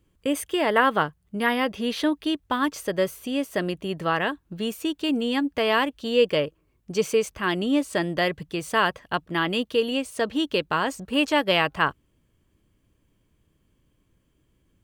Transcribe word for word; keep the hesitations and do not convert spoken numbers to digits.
इसके अलावा, न्यायाधीशों की पाँच सदस्यीय समिति द्वारा वीसी के नियम तैयार किए गए, जिसे स्थानीय संदर्भ के साथ अपनाने के लिए सभी के पास भेजा गया था।